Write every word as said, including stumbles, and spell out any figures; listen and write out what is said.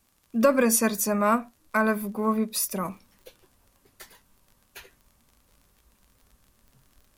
Dobre serce ma, ale w głowie pstro.